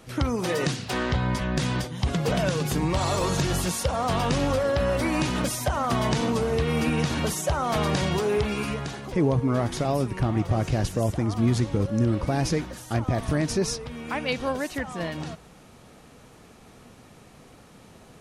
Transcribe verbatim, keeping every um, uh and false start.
Prove it. Well, tomorrow's just a song away, a song away, a song away. Hey, welcome to Rock Solid, the comedy podcast for all things music, both new and classic. I'm Pat Francis. I'm April Richardson.